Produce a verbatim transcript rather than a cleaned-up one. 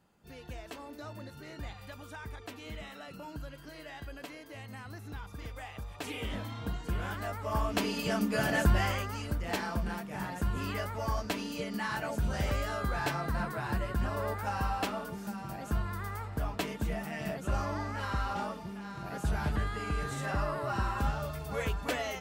Big ass home though when it's been that. Double shock, I can get at like bones of the clear app, and I did that. Now listen, I spit raps. Yeah. Run up on me, I'm gonna bang you down. I got heat up on me and I don't play around. I ride at no cost. Don't get your head blown out. I'm trying to be a show out. Break bread.